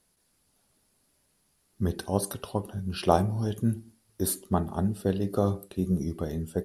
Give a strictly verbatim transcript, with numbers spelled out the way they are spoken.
Mit ausgetrockneten Schleimhäuten ist man anfälliger gegenüber Infektionen.